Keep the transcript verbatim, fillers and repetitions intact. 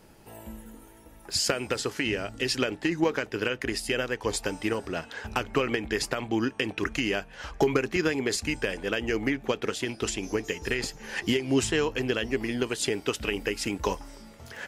Santa Sofía es la antigua catedral cristiana de Constantinopla, actualmente Estambul, en Turquía, convertida en mezquita en el año mil cuatrocientos cincuenta y tres y en museo en el año mil novecientos treinta y cinco.